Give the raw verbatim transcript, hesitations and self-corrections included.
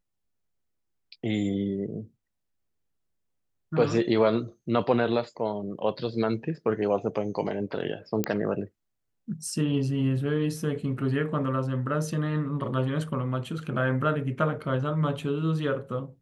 Y pues i- Ajá. igual no ponerlas con otros mantis porque igual se pueden comer entre ellas, son caníbales. Sí, sí, eso he visto de que inclusive cuando las hembras tienen relaciones con los machos, que la hembra le quita la cabeza al macho, eso es cierto.